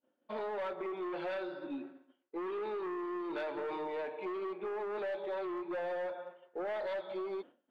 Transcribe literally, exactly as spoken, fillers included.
وبالهزل إنهم يكيدون كيدا وأكيد